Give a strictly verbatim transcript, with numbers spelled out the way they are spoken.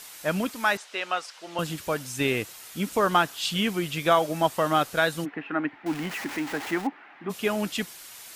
é muito mais temas, como a gente pode dizer, informativo e de alguma forma traz um questionamento político e pensativo, do que um tipo